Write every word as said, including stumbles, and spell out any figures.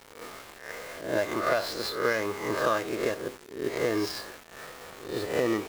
And I compressed the spring until I could get the, the pins. There's a pin